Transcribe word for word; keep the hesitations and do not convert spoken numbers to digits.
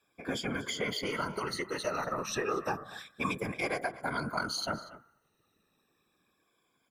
kysymyksiä Siilan tulisi kysellä Russellilta ja miten edetä tämän kanssa.